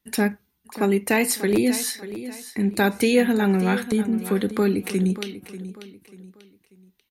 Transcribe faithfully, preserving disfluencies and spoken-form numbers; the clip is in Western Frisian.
Ta kwaliteitsferlies en ta tige lange wachttiden foar de poliklinyk.